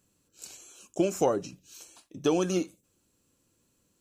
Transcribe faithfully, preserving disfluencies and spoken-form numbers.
com Ford. Então ele